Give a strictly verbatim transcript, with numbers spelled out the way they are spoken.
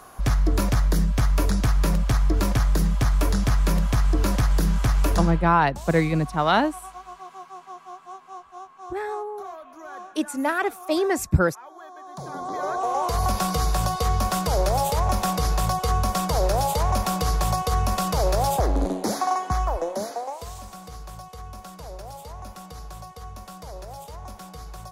Oh my God. But are you going to tell us? Well, it's not a famous person.